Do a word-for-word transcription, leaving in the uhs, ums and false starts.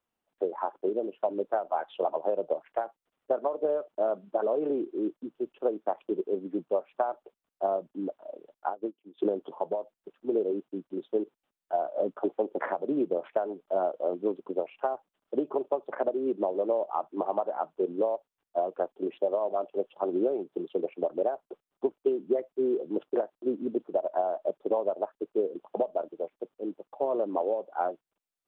في حقیقه نشان میده و عکس العمل‌های را داشته. در مورد دلایل اینکه چرا این تشکیل وجود داشته، از این کمیسیون انتخابات شمول رئیس کمیسیون کنفرانس خبری داشتن روز گذشته. این کنفرانس خبری مولانا محمد عبدالله که از کمیشنرها و همچنین سخنگوی این کمیسیون به شمار میره، گفت که یکی مشکل اصلی این بود که در ابتدا در وقتی که انتخابات برگزار شد انتقال مواد از